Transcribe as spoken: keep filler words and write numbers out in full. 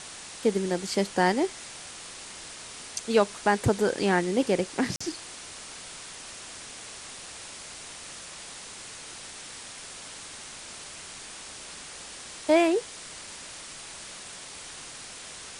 Kedimin adı Şeftali. Yok, ben tadı yani ne gerek var? Hey.